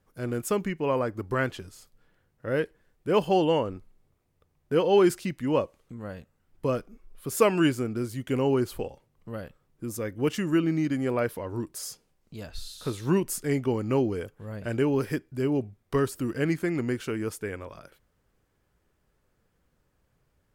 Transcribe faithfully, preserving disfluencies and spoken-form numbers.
And then some people are like the branches, right? They'll hold on. They'll always keep you up. Right. But for some reason, there's you can always fall. Right. It's like what you really need in your life are roots. Yes. Because roots ain't going nowhere. Right. And they will hit, they will burst through anything to make sure you're staying alive.